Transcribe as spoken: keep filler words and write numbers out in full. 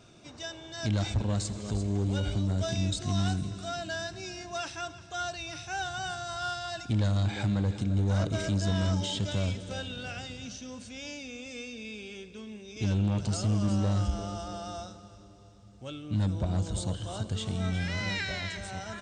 إلى حراس الثغور وحماة المسلمين، إلى حملة اللواء في زمان الشتات، إلى المعتصم بالله نبعث صرخة شيماء.